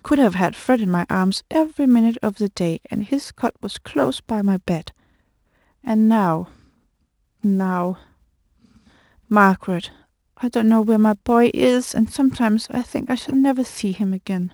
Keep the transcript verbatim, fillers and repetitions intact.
Could have had Fred in my arms every minute of the day, and his cot was close by my bed. And now, now, Margaret, I don't know where my boy is, and sometimes I think I shall never see him again.